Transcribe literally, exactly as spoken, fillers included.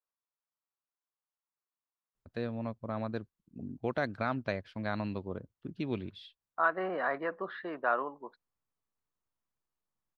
তাতে মনে করো আমাদের গোটা গ্রামটা একসঙ্গে আনন্দ করে, তুই কি বলিস? আরে আইডিয়া তো সেই দারুণ করছে।